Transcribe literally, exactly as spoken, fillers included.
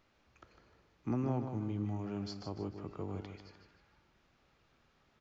много мы можем с тобой поговорить.